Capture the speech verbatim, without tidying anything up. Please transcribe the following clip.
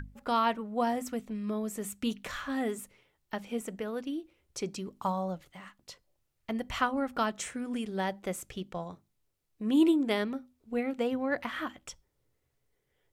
God was with Moses because of his ability to do all of that. And the power of God truly led this people, meeting them where they were at.